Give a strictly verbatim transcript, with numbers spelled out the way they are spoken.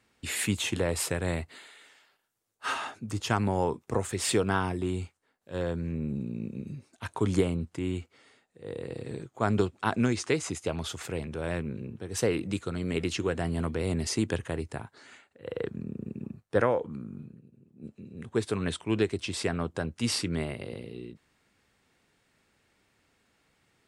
difficile essere, diciamo, professionali, ehm, accoglienti, eh, quando ah, noi stessi stiamo soffrendo, eh, perché sai, dicono i medici guadagnano bene, sì, per carità, eh, però questo non esclude che ci siano tantissime